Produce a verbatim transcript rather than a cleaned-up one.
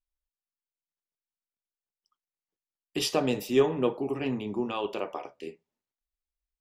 Esta mención no ocurre en ninguna otra parte.